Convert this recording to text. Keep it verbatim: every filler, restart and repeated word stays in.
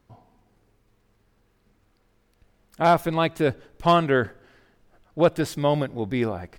I often like to ponder what this moment will be like.